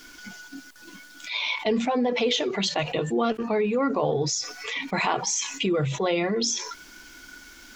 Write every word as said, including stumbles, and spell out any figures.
And from the patient perspective, what are your goals? Perhaps fewer flares,